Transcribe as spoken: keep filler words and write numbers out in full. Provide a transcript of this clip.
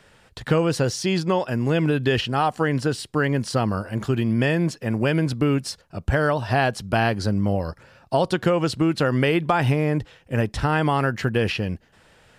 Tecovas has seasonal and limited edition offerings this spring and summer, including men's and women's boots, apparel, hats, bags, and more. All Tecovas boots are made by hand in a time-honored tradition.